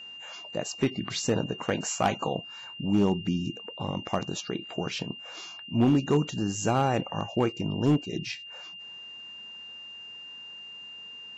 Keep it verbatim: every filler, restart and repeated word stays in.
That's fifty percent of the crank cycle will be um, part of the straight portion. When we go to design our Huygens linkage,